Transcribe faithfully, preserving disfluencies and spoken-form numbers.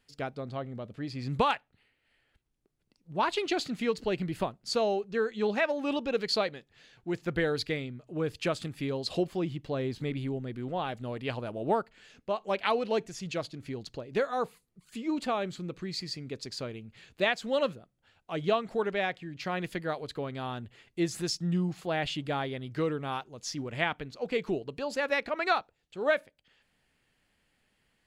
got done talking about the preseason. But watching Justin Fields play can be fun. So there, you'll have a little bit of excitement with the Bears game with Justin Fields. Hopefully he plays. Maybe he will, maybe he won't. I have no idea how that will work. But like, I would like to see Justin Fields play. There are few times when the preseason gets exciting. That's one of them. A young quarterback, you're trying to figure out what's going on. Is this new flashy guy any good or not? Let's see what happens. Okay, cool. The Bills have that coming up. Terrific.